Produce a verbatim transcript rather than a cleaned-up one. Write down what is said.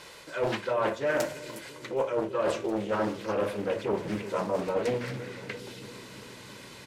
Evdace, o evdaç, o yan tarafındaki o büyük damarların